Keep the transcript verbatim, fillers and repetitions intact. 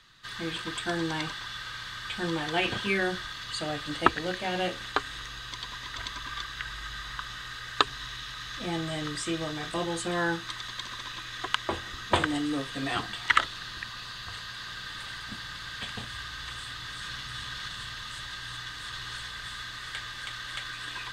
I usually turn my turn my light here so I can take a look at it and then see where my bubbles are and then move them out.